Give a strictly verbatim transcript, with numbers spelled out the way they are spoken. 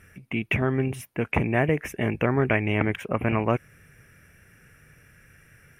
determines the kinetics and thermodynamics of an electron.